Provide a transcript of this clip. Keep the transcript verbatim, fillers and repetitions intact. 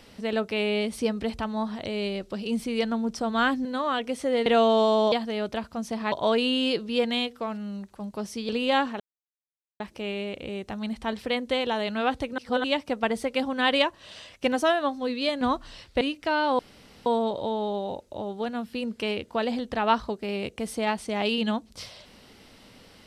de lo que siempre estamos eh, pues incidiendo mucho más, ¿no? A que se dé, pero de otras concejales. Hoy viene con, con cosillas a las que eh, también está al frente, la de nuevas tecnologías, que parece que es un área que no sabemos muy bien, ¿no? Perica o, o, o, o bueno, en fin, que, cuál es el trabajo que, que se hace ahí, ¿no?